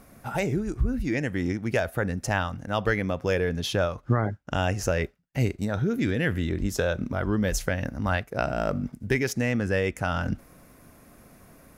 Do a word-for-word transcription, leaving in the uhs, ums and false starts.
hey, who, who have you interviewed? We got a friend in town, and I'll bring him up later in the show. Right. Uh, he's like, hey, you know, who have you interviewed? He's uh, my roommate's friend. I'm like, um, biggest name is Akon.